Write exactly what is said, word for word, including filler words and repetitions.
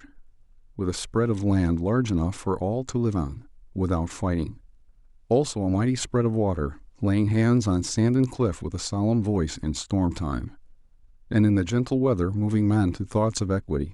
with a spread of land large enough for all to live on, without fighting. Also a mighty spread of water, laying hands on sand and cliff with a solemn voice in storm time. And in the gentle weather moving men to thoughts of equity.